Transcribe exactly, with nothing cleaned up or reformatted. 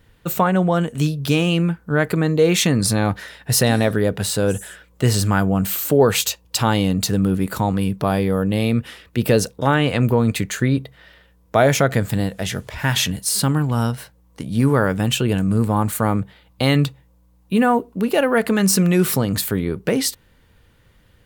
The final one, the game recommendations. Now, I say on every episode, this is my one forced tie-in to the movie Call Me By Your Name, because I am going to treat BioShock Infinite as your passionate summer love that you are eventually going to move on from. And, you know, we got to recommend some new flings for you based